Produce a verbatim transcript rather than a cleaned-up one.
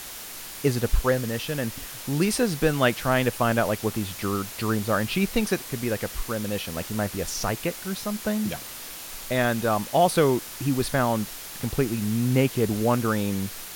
Is it a premonition? And Lisa's been like trying to find out like what these dr- dreams are, and she thinks it could be like a premonition, like he might be a psychic or something. Yeah. And um, also, he was found completely naked, wandering